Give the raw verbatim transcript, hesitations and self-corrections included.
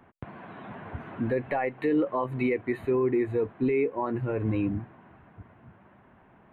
The title of the episode is a play on her name.